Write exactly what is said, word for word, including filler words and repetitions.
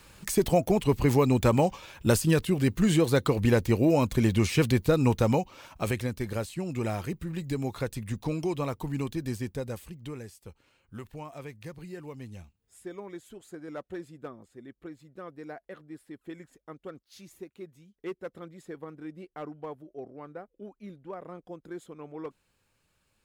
Cette rencontre prévoit notamment la signature de plusieurs accords bilatéraux entre les deux chefs d'État, notamment avec l'intégration de la République démocratique du Congo dans la communauté des États d'Afrique de l'Est. Le point avec Gabriel Ouamenya. Selon les sources de la présidence, le président de la R D C, Félix Antoine Tshisekedi, est attendu ce vendredi à Rubavu au Rwanda, où il doit rencontrer son homologue